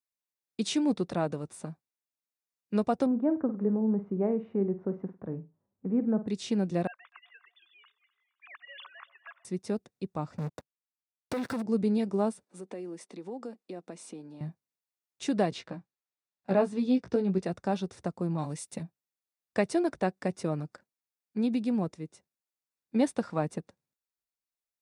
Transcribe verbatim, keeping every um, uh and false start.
И чему тут радоваться? Но потом Генка взглянул на сияющее лицо сестры. Видно, причина для радости цветет и пахнет. Только в глубине глаз затаилась тревога и опасение. Чудачка! Разве ей кто-нибудь откажет в такой малости? Котенок так котенок. Не бегемот ведь. Места хватит.